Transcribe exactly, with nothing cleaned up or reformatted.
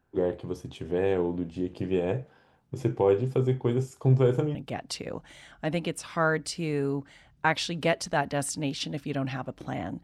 lugar que você tiver ou do dia que vier, você pode fazer coisas completamente get to. I think it's hard to actually get to that destination if you don't have a plan.